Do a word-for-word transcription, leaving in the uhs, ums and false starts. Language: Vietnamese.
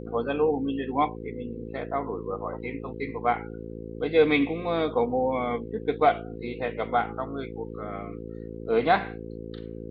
có Zalo của mình rồi đúng không, thì mình sẽ trao đổi và hỏi thêm thông tin của bạn. Bây giờ mình cũng có một chút việc bận thì hẹn gặp bạn trong cái cuộc tới nhé.